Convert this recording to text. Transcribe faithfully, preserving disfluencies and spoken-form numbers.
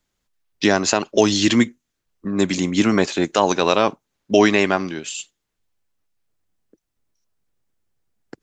Yani sen o yirmi ne bileyim yirmi metrelik dalgalara boyun eğmem diyorsun.